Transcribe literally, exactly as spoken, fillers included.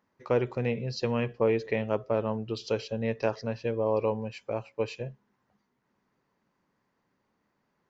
کاری کنی این سه ماه پاییز که اینقدر برام دوست داشتنی تلخ نشه و آرامش بخش باشه؟